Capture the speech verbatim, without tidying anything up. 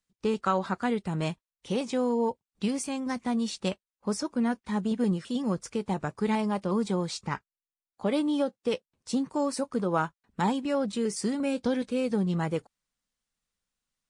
定化を図るため、形状を流線型にして、細くなったビブにフィンをつけたバクライが登場した。これによって、沈降速度は毎秒十数メートル程度にまで